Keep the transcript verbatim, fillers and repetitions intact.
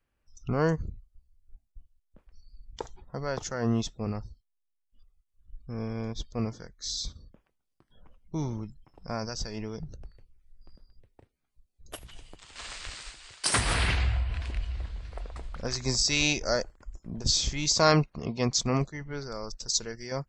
No? How about I try a new spawner? Uh, spawn effects. Ooh, ah, that's how you do it. As you can see, I this freeze time against normal creepers. I'll test it over here.